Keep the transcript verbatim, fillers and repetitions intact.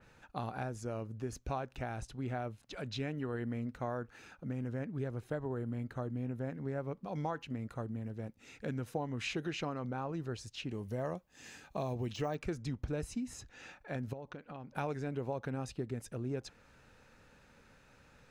Uh, as of this podcast, we have a January main card, a main event. We have a February main card main event, and we have a, a March main card main event in the form of Sugar Sean O'Malley versus Chito Vera, uh, with Dricus du Plessis and Volkan, um, Alexander Volkanovski against Elias.